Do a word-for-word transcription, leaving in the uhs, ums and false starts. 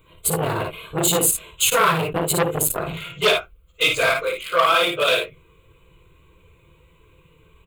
to that, which is try, but do it this way. Yeah, exactly. Try, but